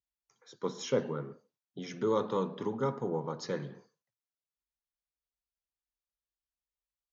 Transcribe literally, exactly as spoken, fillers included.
"Spostrzegłem, iż była to druga połowa celi."